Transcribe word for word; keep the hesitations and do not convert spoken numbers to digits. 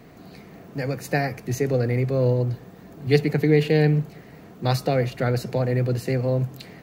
Network stack, disabled and enabled. U S B configuration, mass storage, driver support, enable, disable.